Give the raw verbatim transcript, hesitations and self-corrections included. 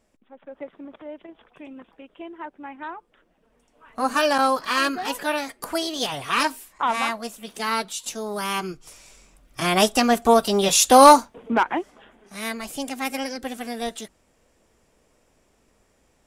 Tesco customer service, Katrina speaking. How can I help? Oh, hello. Um, I've got a query I have oh, uh, with regards to um an item I've bought in your store. Right. Um, I think I've had a little bit of an allergic